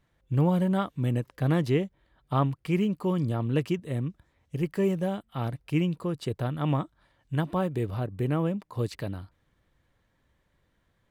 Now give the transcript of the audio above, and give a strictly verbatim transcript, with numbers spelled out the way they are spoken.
ᱱᱚᱣᱟ ᱨᱮᱱᱟᱜ ᱢᱮᱱᱮᱫ ᱠᱟᱱᱟ ᱡᱮ ᱟᱢ ᱠᱤᱨᱤᱧ ᱠᱚ ᱧᱟᱢ ᱞᱟᱹᱜᱤᱫ ᱮᱢ ᱨᱤᱠᱟᱹᱭᱮᱫᱟ ᱟᱨ ᱠᱤᱨᱤᱧ ᱠᱚ ᱪᱮᱛᱟᱱ ᱟᱢᱟᱜ ᱱᱟᱯᱟᱭ ᱵᱮᱣᱦᱟᱨ ᱵᱮᱱᱟᱣ ᱮᱢ ᱠᱷᱚᱡ ᱠᱟᱱᱟ ᱾